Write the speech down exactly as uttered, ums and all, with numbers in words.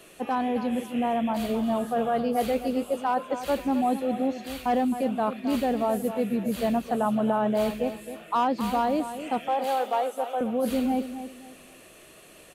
बिस्मिल्लाहिर्रहमानिर्रहीम। मैं ऊपर वाली हैदर टीवी के साथ इस वक्त मैं मौजूद हूँ हरम के दाखिली दरवाजे पे बीबी ज़ैनब सलामुल्लाह अलैहा के। आज बाईस सफ़र है और बाईस सफ़र वो दिन है